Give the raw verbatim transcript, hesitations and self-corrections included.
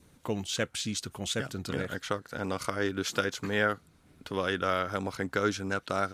concepties, de concepten ja, terecht. Ja, exact. En dan ga je dus steeds meer, terwijl je daar helemaal geen keuze in hebt, daar